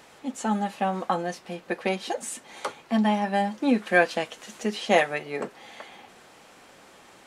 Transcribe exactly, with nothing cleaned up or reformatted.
It's Anne from Anne's Paper Creations, and I have a new project to share with you.